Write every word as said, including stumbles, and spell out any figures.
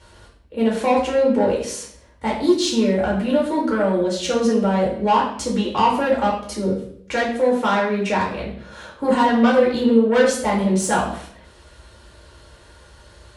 in a faltering voice, that each year a beautiful girl was chosen by lot to be offered up to a dreadful fiery dragon, who had a mother even worse than himself.